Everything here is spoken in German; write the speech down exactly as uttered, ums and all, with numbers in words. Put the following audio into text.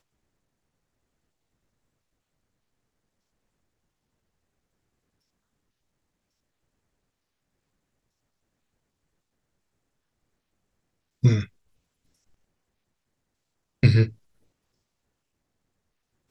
Hm. Mhm.